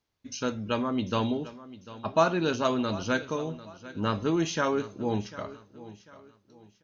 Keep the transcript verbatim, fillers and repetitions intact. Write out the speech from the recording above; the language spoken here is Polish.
przed bramami domów, a pary leżały nad rzeką na wyłysiałych łączkach.